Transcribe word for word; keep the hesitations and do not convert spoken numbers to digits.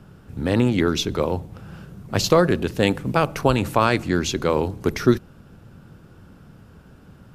Many years ago, I started to think, about twenty-five years ago, the truth